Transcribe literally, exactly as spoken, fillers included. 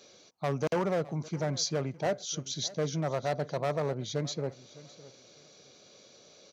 El deure de confidencialitat subsisteix una vegada acabada la vigència d'aquest.